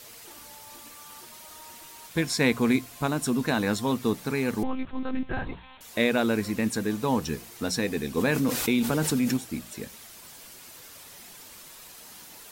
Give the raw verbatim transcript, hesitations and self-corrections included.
Per secoli, Palazzo Ducale ha svolto tre ruoli fondamentali. Era la residenza del Doge, la sede del governo e il palazzo di giustizia.